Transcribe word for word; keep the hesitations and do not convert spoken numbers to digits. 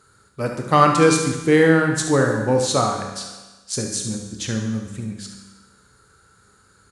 Let the contest be fair and square on both sides, said Smith, the chairman of the Phoenix Club.